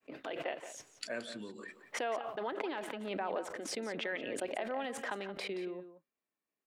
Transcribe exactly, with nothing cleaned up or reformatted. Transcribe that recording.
like this. Absolutely. So the one thing I was thinking about was consumer journeys. Like everyone is coming to